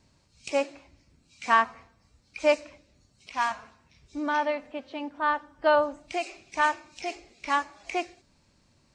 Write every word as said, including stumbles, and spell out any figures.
Tick, tock, tick, tock. Mother's kitchen clock goes tick, tock, tick, tock, tick.